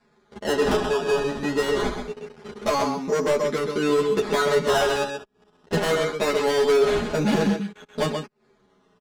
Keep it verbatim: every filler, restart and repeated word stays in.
And it's going to be um, we're about to go through the county data in order to find all this, and then once